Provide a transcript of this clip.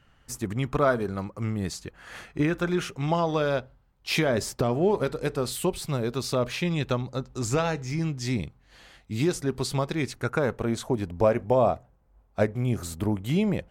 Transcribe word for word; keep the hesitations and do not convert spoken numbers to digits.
в неправильном месте. И это лишь малая часть того, это, это собственно, это сообщение там за один день. Если посмотреть, какая происходит борьба одних с другими,